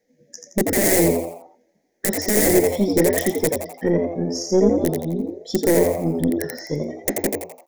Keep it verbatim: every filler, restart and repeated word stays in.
Marcel est le fils de l'architecte Alain Marcel et du psychologue Henri Arcel.